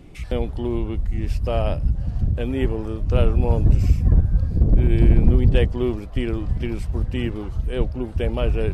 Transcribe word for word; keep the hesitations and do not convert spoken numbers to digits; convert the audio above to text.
É um clube que está a nível de Trás-os-Montes, no Interclube de Tiro, tiro Esportivo, é o clube que tem mais